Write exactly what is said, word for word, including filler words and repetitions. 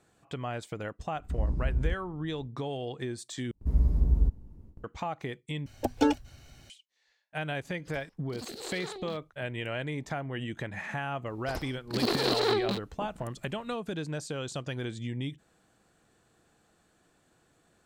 optimize for their platform, right? Their real goal is to your pocket in. And I think that with Facebook and, you know, any time where you can have a rep, even LinkedIn, all the other platforms, I don't know if it is necessarily something that is unique